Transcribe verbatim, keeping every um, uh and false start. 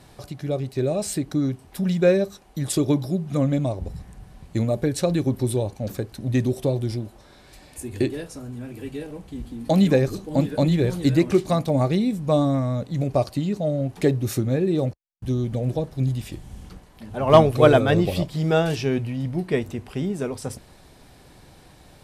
La particularité là, c'est que tout l'hiver, ils se regroupent dans le même arbre. Et on appelle ça des reposoirs, en fait, ou des dortoirs de jour. C'est grégaire, c'est un animal grégaire, donc qui, qui, en, qui hiver, en, en, hiver, en hiver. En hiver. Et dès que le printemps arrive, ben, ils vont partir en quête de femelles et en quête d'endroits pour nidifier. Alors là, on donc, voit euh, la magnifique voilà. image du hibou qui a été prise. Alors ça